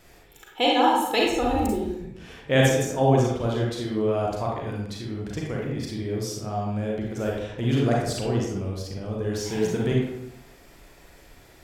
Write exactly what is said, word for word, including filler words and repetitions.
Hey Lars, thanks for having me. Yeah, it's, it's always a pleasure to uh, talk into, in particular, indie studios, um, because I, I usually like the stories the most. You know, there's there's the big